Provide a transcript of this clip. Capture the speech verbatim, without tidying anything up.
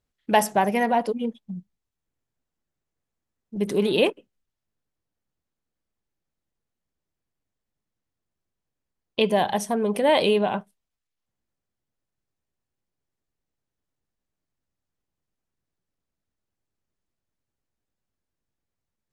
بس بعد كده بقى تقولي. بتقولي ايه؟ ايه ده اسهل من كده؟ ايه بقى؟